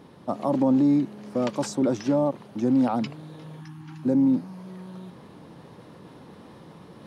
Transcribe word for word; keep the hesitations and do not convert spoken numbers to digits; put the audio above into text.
أرض لي فقصوا الأشجار جميعا، لم